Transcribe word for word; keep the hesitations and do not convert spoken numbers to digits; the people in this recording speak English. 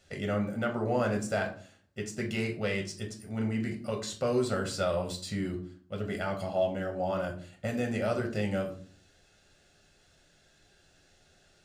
You know, number one, it's that it's the gateway. It's it's when we be, expose ourselves to whether it be alcohol, marijuana, and then the other thing of